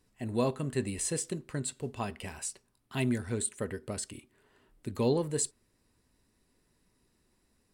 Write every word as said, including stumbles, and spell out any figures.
and welcome to the Assistant Principal Podcast. I'm your host, Frederick Buskey. The goal of this